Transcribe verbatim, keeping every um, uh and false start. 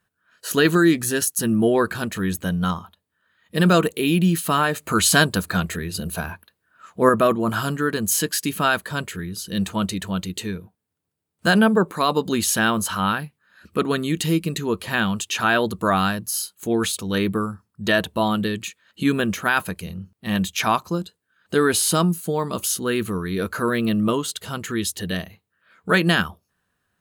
Slavery exists in more countries than not. In about eighty-five percent of countries, in fact, or about one hundred sixty-five countries in twenty twenty-two. That number probably sounds high, but when you take into account child brides, forced labor, debt bondage, human trafficking, and chocolate, there is some form of slavery occurring in most countries today, right now.